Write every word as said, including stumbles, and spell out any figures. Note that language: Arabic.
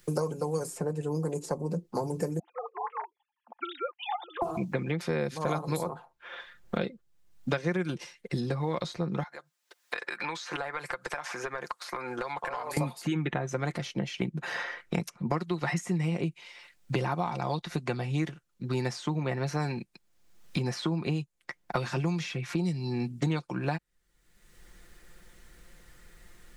الدوري اللي هو السنة دي اللي ممكن يكسبوه ده، ما هو متجلد. مكملين في في الله ثلاث أعلم نقط الصراحة. أي. ده غير ال- اللي هو اصلا راح جاب نص اللعيبه اللي كانت بتلعب في الزمالك اصلا، اللي هم كانوا اه عاملين صح صح. التيم بتاع الزمالك ألفين وعشرين ده. يعني برضو بحس ان هي ايه، بيلعبوا على عواطف الجماهير وينسوهم، يعني مثلا ينسوهم ايه، او يخلوهم مش شايفين ان الدنيا كلها